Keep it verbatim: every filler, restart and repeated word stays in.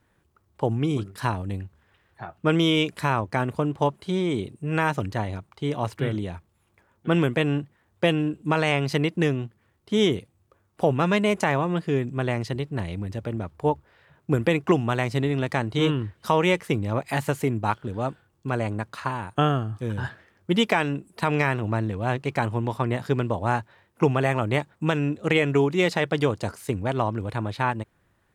ผมมีอีกข่าวหนึ่งมันมีข่าวการค้นพบที่น่าสนใจครับที่ออสเตรเลียมันเหมือนเป็นเป็นแมลงชนิดหนึ่งที่ผมไม่แน่ใจว่ามันคือแมลงชนิดไหนเหมือนจะเป็นแบบพวกเหมือนเป็นกลุ่มแมลงชนิดนึงแล้วกันที่เขาเรียกสิ่งนี้ว่า assassin bug หรือว่าแมลงนักฆ่าเออวิธีการทำงานของมันหรือว่าการค้นพบครั้งนี้คือมันบอกว่ากลุ่มแมลงเหล่านี้มันเรียนรู้ที่จะใช้ประโยชน์จากสิ่งแวดล้อมหรือว่าธรรมชาติ